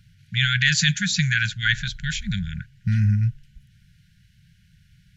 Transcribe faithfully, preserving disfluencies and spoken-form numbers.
You know, it is interesting that his wife is pushing him on it. Mm-hmm.